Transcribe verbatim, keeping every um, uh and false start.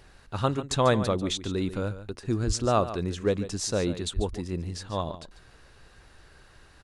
A hundred times I wish to leave her, but who has loved and is ready to say just what is in his heart?